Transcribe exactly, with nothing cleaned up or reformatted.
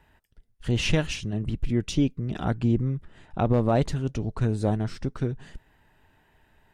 Recherchen in Bibliotheken ergeben aber weitere Drucke seiner Stücke